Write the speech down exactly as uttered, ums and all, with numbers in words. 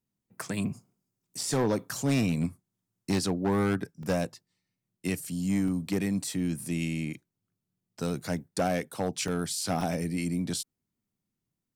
Clean. So like clean is a word that if you get into the the like diet culture side, eating just